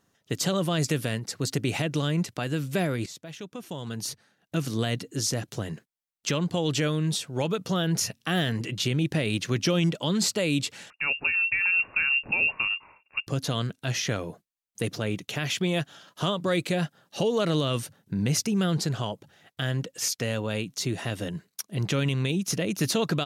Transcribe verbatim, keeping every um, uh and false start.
The televised event was to be headlined by the very special performance of Led Zeppelin. John Paul Jones, Robert Plant, and Jimmy Page were joined on stage to put on a show. They played Kashmir, Heartbreaker, Whole Lotta Love, Misty Mountain Hop, and Stairway to Heaven. And joining me today to talk about